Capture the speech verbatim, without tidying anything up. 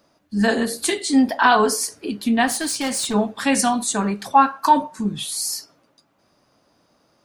The Student House est une association présente sur les trois campus.